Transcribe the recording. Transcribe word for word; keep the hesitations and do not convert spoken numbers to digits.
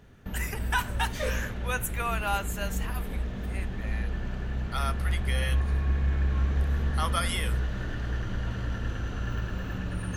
What's going on, Cess? How have you been, man? Uh, pretty good. How about you?